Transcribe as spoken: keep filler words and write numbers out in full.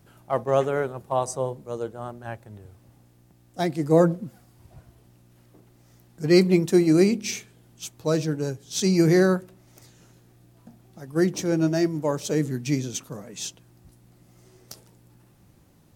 our brother and apostle, Brother Don McIndoe. Thank you, Gordon. Good evening to you each. It's a pleasure to see you here. I greet you in the name of our Savior, Jesus Christ.